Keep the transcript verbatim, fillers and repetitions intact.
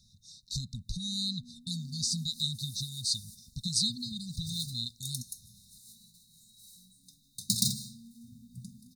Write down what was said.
Keep it clean and listen to Inky Johnson. Because even though you don't believe me, I'm